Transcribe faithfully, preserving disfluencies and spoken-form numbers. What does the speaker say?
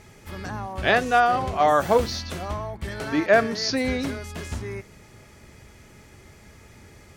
And now, our host, the M C,